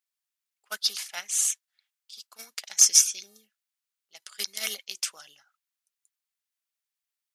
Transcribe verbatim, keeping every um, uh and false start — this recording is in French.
Quoi qu'il fasse, quiconque a ce signe, la prunelle étoile.